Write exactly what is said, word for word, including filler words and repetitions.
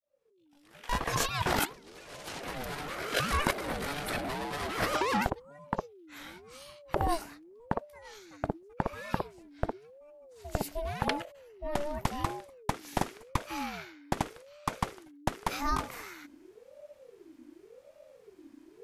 Help.